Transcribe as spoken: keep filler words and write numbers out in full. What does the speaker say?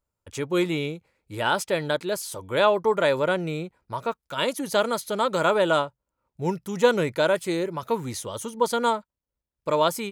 वचचे पयलीं ह्या स्टँडांतल्या सगळ्या ऑटो ड्रायव्हरांनी म्हाका कांयच विचारनासतना घरा व्हेला, म्हूण तुज्या न्हयकाराचेर म्हाका विस्वासूच बसना. प्रवासी